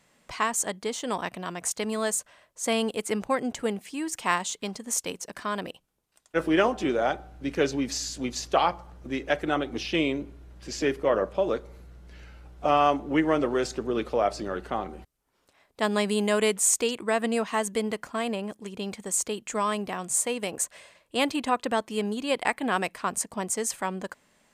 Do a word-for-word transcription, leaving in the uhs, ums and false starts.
pass additional economic stimulus, saying it's important to infuse cash into the state's economy. If we don't do that, because we've, we've stopped the economic machine to safeguard our public, um, we run the risk of really collapsing our economy. Dunleavy noted state revenue has been declining, leading to the state drawing down savings. And he talked about the immediate economic consequences from the